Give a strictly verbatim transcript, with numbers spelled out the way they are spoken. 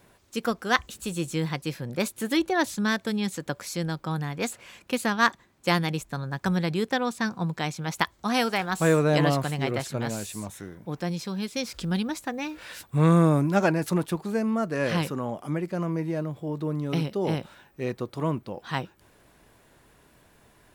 時刻はしちじじゅうはっぷんです。続いてはスマートニュース特集のコーナーです。今朝はジャーナリストの中村龍太郎さんをお迎えしました。おはようございます。おはようございます。よろしくお願いいたします。よろしくお願いします。大谷翔平選手決まりましたね。うんなんかねその直前まで、はい、そのアメリカのメディアの報道によると、えええええー、とトロント、はい